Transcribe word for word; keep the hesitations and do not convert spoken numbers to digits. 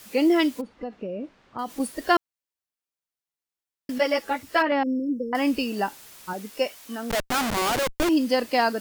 Second hand ಪುಸ್ತಕಕ್ಕೆ ಆ ಪುಸ್ತಕ ಬೆಲೆ ಕಟ್ತಾರೆ ಅನ್ನೋ ಗ್ಯಾರಂಟಿ ಇಲ್ಲ. ಅದಕ್ಕೆ ನಂಗೆಲ್ಲ ಮಾರೋದೇ ಹಿಂಜರಿಕೆ ಆಗುತ್ತೆ.